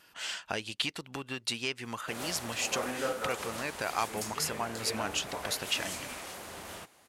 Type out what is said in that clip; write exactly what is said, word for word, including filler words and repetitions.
Які тут будуть дієві механізми, щоб припинити або максимально зменшити постачання?